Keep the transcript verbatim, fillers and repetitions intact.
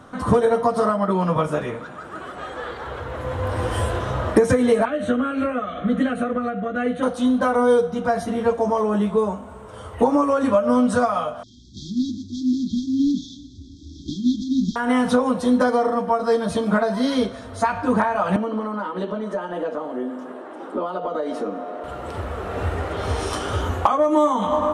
खोलेर कचरामा डुबाउनु पर्छ रे। त्यसैले राई समाज र मिथिला शर्मालाई बधाई छ। चिन्ता रह्यो दिपाश्री र कोमल ओलीको। कोमल ओली भन्नुहुन्छ जाने छौँ, चिन्ता गर्नु पर्दैन सिमखडाजी, सातु खाएर हनिमुन मनाउन हामीले पनि जानेका छौँ रे। ल उहाँलाई बधाई छ। अब म